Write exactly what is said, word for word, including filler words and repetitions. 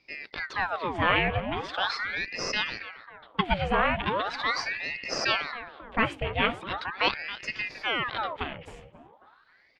Enter the desired mistress. The desired mistress. Press the yes button to confirm in advance.